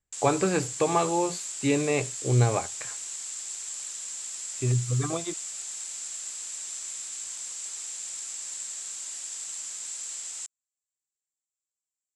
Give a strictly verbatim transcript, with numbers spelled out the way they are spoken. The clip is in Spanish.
¿Cuántos estómagos tiene una vaca? Si se pone muy dif-